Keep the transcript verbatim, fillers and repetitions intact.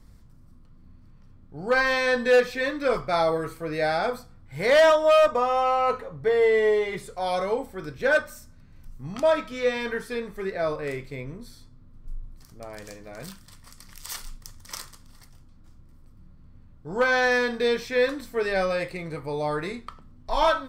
Renditions of Bowers for the Avs. Hellebuyck base auto for the Jets. Mikey Anderson for the L A Kings. nine ninety-nine. Renditions for the L A Kings of Velarde. Otten